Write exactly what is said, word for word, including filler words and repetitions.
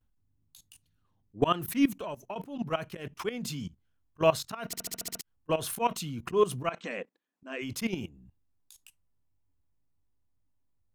One-fifth of open bracket twenty plus thirty plus forty close bracket na eighteen.